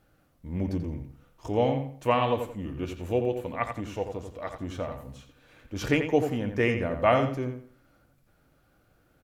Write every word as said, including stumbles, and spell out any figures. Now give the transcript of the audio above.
moeten doen. Gewoon twaalf uur. Dus bijvoorbeeld van acht uur 's ochtends tot acht uur 's avonds. Dus geen koffie en thee daarbuiten.